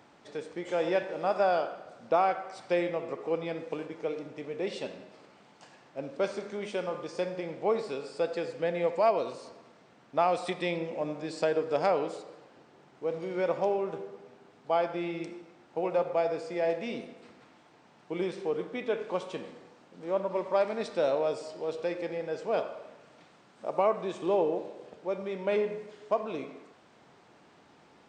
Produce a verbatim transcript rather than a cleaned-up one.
Mister Speaker, yet another dark stain of draconian political intimidation and persecution of dissenting voices, such as many of ours, now sitting on this side of the House, when we were held by the, held up by the C I D police for repeated questioning. The Honourable Prime Minister was, was taken in as well. About this law, when we made public